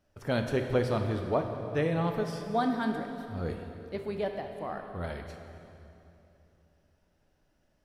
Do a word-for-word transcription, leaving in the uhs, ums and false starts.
It's going to take place on his what day in office? one hundredth. Oy. If we get that far. Right.